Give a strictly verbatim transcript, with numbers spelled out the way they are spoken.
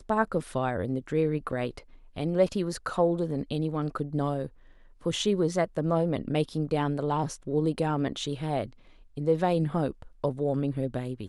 spark of fire in the dreary grate, and Letty was colder than anyone could know, for she was at the moment making down the last woolly garment she had, in the vain hope of warming her baby.